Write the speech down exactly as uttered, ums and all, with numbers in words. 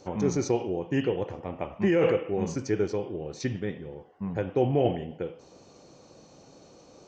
哦，就是说我第一个我坦荡荡，第二个我是觉得说我心里面有很多莫名的